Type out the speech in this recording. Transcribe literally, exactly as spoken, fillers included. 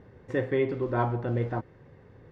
Esse efeito do W também está